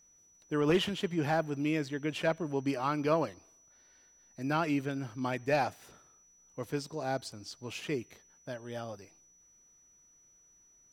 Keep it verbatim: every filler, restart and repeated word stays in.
The relationship you have with me as your good shepherd will be ongoing, and not even my death or physical absence will shake that reality.